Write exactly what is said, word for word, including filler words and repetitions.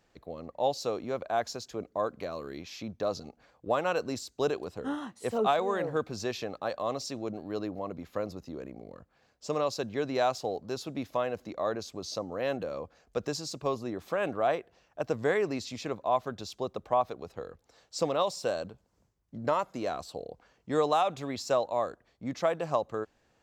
One. Also, you have access to an art gallery. She doesn't. Why not at least split it with her? so if I true. were in her position, I honestly wouldn't really want to be friends with you anymore. Someone else said, you're the asshole. This would be fine if the artist was some rando, but this is supposedly your friend, right? At the very least, you should have offered to split the profit with her. Someone else said, not the asshole. You're allowed to resell art. You tried to help her.